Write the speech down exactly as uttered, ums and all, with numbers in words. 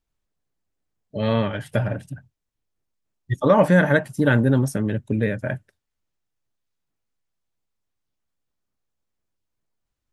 اه عرفتها عرفتها. بيطلعوا فيها رحلات كتير عندنا مثلا من الكلية فعلا.